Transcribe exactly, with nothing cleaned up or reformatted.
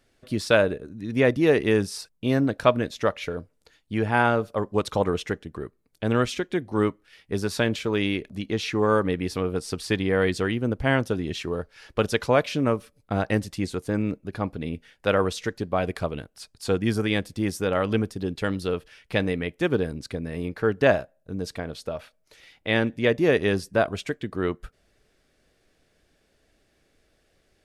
Like you said, the idea is in the covenant structure, you have a, what's called a restricted group. And the restricted group is essentially the issuer, maybe some of its subsidiaries, or even the parents of the issuer. But it's a collection of uh, entities within the company that are restricted by the covenant. So these are the entities that are limited in terms of, can they make dividends? Can they incur debt? And this kind of stuff. And the idea is that restricted group